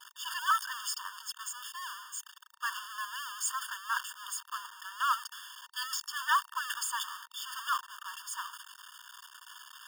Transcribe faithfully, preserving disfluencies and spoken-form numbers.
He will lose to his busy films, whether he remains suffering much from disappointment or not, and to that point of a settle she could not report herself.